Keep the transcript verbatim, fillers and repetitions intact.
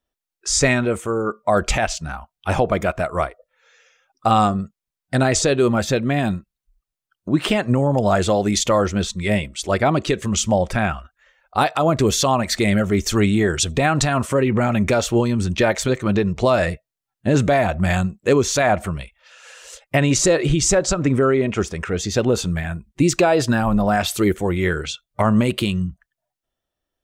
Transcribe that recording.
Sanda for our test now. I hope I got that right. Um, and I said to him, I said, man, we can't normalize all these stars missing games. Like, I'm a kid from a small town. I, I went to a Sonics game every three years. If downtown Freddie Brown and Gus Williams and Jack Spickman didn't play, it was bad, man. It was sad for me. And he said he said something very interesting, Chris. He said, listen, man, these guys now in the last three or four years are making